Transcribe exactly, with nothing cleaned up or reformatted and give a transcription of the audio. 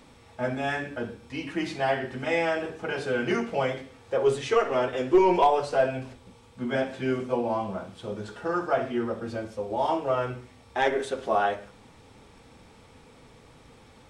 and then a decrease in aggregate demand put us at a new point that was the short run, and boom, all of a sudden we went to the long run. So this curve right here represents the long run aggregate supply